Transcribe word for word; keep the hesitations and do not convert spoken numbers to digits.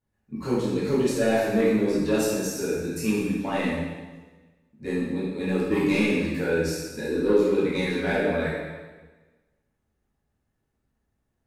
coaching the coaching staff and making those adjustments to the teams we playing, then when, in those big games, because th- those are really the games that matter. Like